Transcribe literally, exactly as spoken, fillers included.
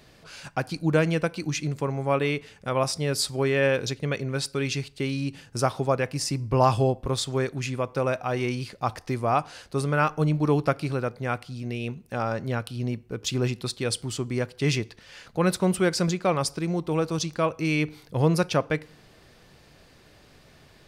A ti údajně taky už informovali vlastně svoje, řekněme, investory, že chtějí zachovat jakýsi blaho pro svoje uživatele a jejich aktiva. To znamená, oni budou taky hledat nějaký jiný, nějaký jiný příležitosti a způsoby, jak těžit. Konec konců, jak jsem říkal na streamu, tohle to říkal i Honza Čapek.